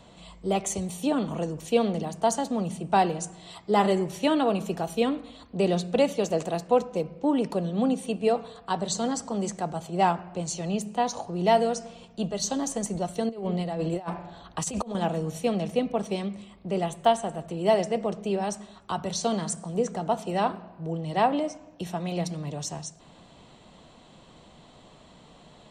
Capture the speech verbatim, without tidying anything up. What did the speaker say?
la exención o reducción de las tasas municipales, la reducción o bonificación de los precios del transporte público en el municipio a personas con discapacidad, pensionistas, jubilados y personas en situación de vulnerabilidad, así como la reducción del cien por ciento de las tasas de actividades deportivas a personas con discapacidad, vulnerables y familias numerosas.